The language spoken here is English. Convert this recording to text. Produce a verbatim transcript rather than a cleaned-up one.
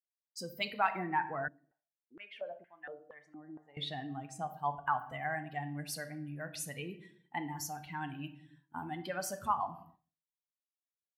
So think about your network. Make sure that people know that there's an organization like Self-Help out there. And again, we're serving New York City and Nassau County. Um, and give us a call.